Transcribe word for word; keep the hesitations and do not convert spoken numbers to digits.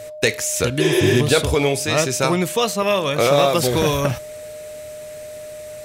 Vortex. Bien, bien prononcé, ah, c'est ça? Pour une fois, ça va, ouais. Ça ah, va parce bon. que...